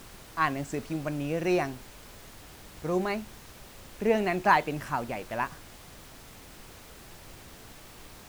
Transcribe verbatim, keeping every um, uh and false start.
อ่านหนังสือพิมพ์วันนี้หรือยังรู้ไหมเรื่องนั้นกลายเป็นข่าวใหญ่ไปละ